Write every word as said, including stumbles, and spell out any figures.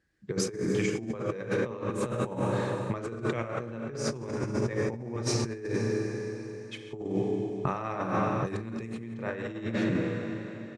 Eu sei que desculpa até falar dessa forma, mas é do caráter da pessoa, né? Não tem como você, tipo, ah, ele não tem que me trair, enfim.